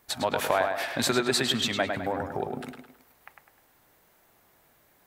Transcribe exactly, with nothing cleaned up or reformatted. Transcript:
to modify it. And so the decisions you make are more important.